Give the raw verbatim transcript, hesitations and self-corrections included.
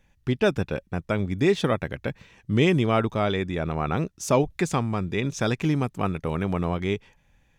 පිටතට නැත්තං විදේශ රටකට මේ නිවාඩු කාලයේදී යනවා නම් සෞඛ්‍ය සම්බන්ධයෙන් සැලකිලිමත් වන්නට ඕනේ මොන වගේ